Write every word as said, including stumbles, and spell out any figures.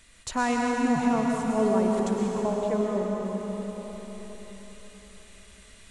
Time, nor health, nor life to recall your own.